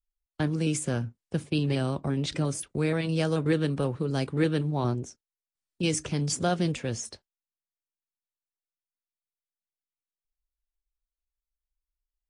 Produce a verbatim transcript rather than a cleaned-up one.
I'm Lisa, the female orange ghost wearing yellow ribbon bow who like ribbon wands. He is Ken's love interest.